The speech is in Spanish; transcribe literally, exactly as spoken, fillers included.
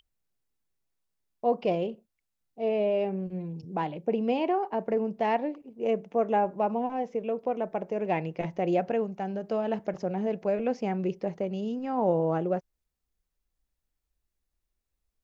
Ok. Em, vale, primero a preguntar eh, por la, vamos a decirlo por la parte orgánica, estaría preguntando a todas las personas del pueblo si han visto a este niño o algo